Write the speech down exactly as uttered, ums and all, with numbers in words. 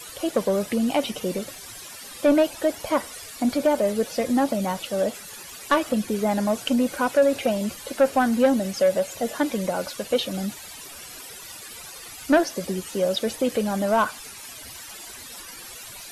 capable of being educated. They make good pets, and together with certain other naturalists, I think these animals can be properly trained to perform yeoman service as hunting dogs for fishermen. Most of these seals were sleeping on the rocks.